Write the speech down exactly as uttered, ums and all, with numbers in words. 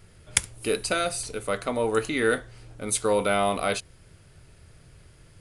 Git test. If I come over here and scroll down, I